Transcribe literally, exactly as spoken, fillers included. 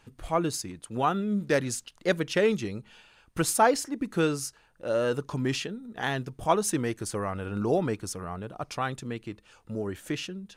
policy. It's one that is ever-changing precisely because uh, the Commission and the policymakers around it and lawmakers around it are trying to make it more efficient,